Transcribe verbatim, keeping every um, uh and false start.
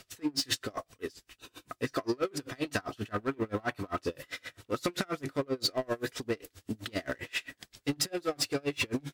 thing's just got it's it's got loads of paint apps, which I really really like about it. But sometimes the colours are a little bit garish. In terms of articulation,